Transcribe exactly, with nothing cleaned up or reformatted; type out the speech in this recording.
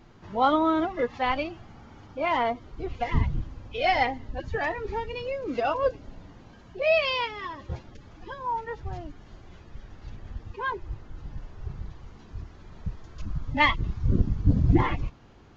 Waddle on over, fatty. Yeah, you're fat. Yeah, that's right. I'm talking to you, dog. Yeah! Come on this way. Come on. Mac. Mac.